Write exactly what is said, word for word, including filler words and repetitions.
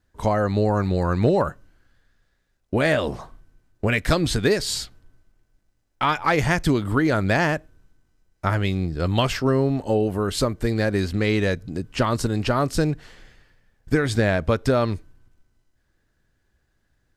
require more and more and more. Well, when it comes to this, I, I had to agree on that. I mean, a mushroom over something that is made at Johnson and Johnson, there's that. But um,